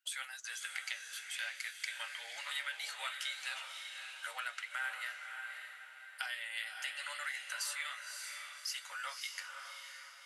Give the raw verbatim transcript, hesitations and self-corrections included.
emociones desde pequeños. O sea, que, que cuando uno lleva al hijo al kinder, luego a la primaria, eh, tengan una orientación psicológica